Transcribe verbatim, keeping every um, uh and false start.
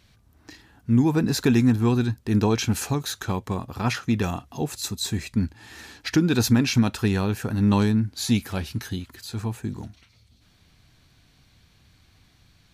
Nur wenn es gelingen würde, den deutschen Volkskörper rasch wieder aufzuzüchten, stünde das Menschenmaterial für einen neuen, siegreichen Krieg zur Verfügung.